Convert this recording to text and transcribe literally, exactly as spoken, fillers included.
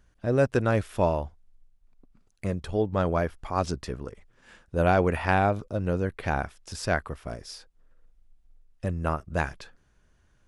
I let the knife fall and told my wife positively that I would have another calf to sacrifice, and not that.